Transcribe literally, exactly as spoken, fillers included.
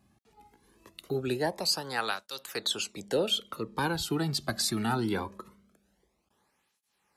Obligat a assenyalar tot fet sospitós, el pare surt a inspeccionar el lloc.